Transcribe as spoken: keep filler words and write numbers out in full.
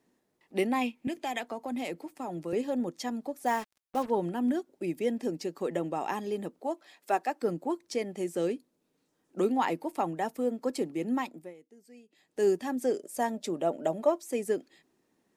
Đến nay, nước ta đã có quan hệ quốc phòng với hơn một trăm quốc gia, bao gồm năm nước Ủy viên Thường trực Hội đồng Bảo an Liên Hợp Quốc và các cường quốc trên thế giới. Đối ngoại quốc phòng đa phương có chuyển biến mạnh về tư duy, từ tham dự sang chủ động đóng góp xây dựng,